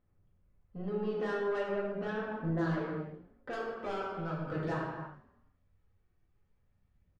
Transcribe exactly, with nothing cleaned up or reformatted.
ꯅꯨꯃꯤꯗꯥꯡ ꯋꯥꯏꯔꯝꯗ ꯂꯥꯏ ꯀꯛꯄ ꯉꯝꯒꯗ꯭ꯔꯥ?